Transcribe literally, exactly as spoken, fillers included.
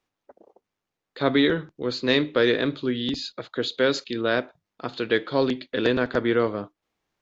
Kabir was named by the employees of Kaspersky Lab after their colleague Elena Kabirova.